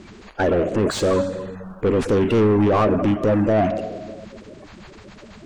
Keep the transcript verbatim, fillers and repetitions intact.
I don't think so, but if they do, we ought to beat them back.